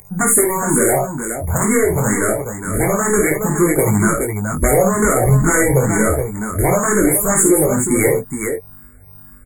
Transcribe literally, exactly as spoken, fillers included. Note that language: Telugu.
గల భవ్యమైన బలమైన వ్యక్తిత్వం కలిగిన బలమైన అభిప్రాయం కలిగిన బలమైన విశ్వాసుల వ్యక్తియే